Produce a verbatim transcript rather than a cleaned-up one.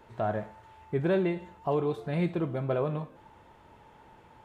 ಇದರಲ್ಲಿ ಅವರು ಸ್ನೇಹಿತರು ಬೆಂಬಲವನ್ನು